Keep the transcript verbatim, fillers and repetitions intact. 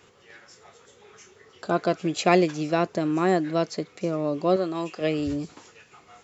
как отмечали девятое мая двадцать первого года на украине